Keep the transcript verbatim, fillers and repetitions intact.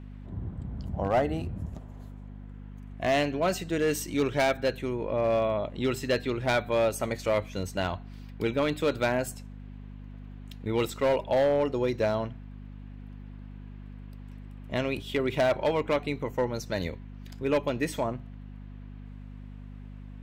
Alrighty. And once you do this, you'll have that you uh, you'll see that you'll have uh, some extra options now. We'll go into advanced. We will scroll all the way down, and we, here we have overclocking performance menu. We'll open this one,